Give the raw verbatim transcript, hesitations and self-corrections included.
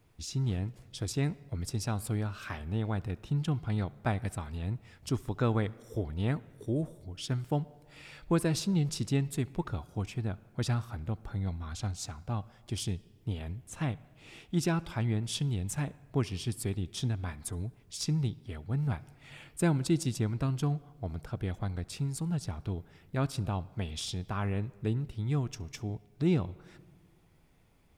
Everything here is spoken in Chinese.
新年，首先我们先向所有海内外的听众朋友拜个早年，祝福各位虎年虎虎生风。不过在新年期间最不可或缺的，我想很多朋友马上想到就是年菜。一家团圆吃年菜，不只是嘴里吃的满足，心里也温暖。在我们这期节目当中，我们特别换个轻松的角度，邀请到美食达人林廷佑主厨 Leo